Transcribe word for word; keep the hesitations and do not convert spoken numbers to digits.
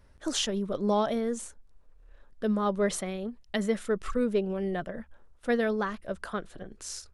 He'll show you what law is," the mob were saying, as if reproving one another for their lack of confidence.